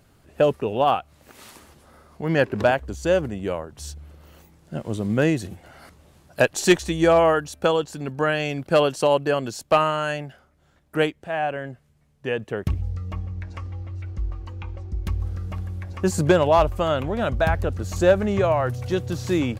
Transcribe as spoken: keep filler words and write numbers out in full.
Helped a lot. We may have to back to seventy yards. That was amazing. At sixty yards, pellets in the brain, pellets all down the spine, great pattern, dead turkey. This has been a lot of fun. We're gonna back up to seventy yards just to see